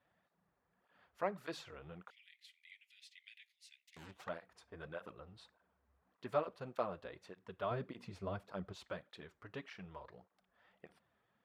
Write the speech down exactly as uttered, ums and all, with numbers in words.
Frank Visseren and colleagues from the University Medical Center Utrecht in the Netherlands developed and validated the Diabetes Lifetime Perspective prediction model.